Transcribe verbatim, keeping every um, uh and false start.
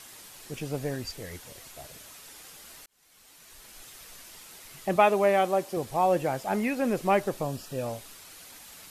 which is a very scary place, by the way. And by the way, I'd like to apologize. I'm using this microphone still,